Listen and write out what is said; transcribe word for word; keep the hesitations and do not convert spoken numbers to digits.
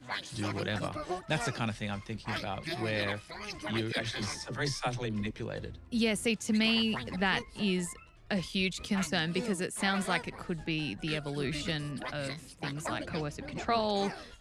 do whatever. That's the kind of thing I'm thinking about, where you're actually very subtly manipulated. Yeah, see, to me, that is a huge concern, because it sounds like it could be the evolution of things like coercive control,